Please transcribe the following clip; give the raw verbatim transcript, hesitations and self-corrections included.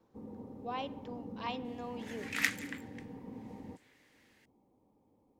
Why do I know you?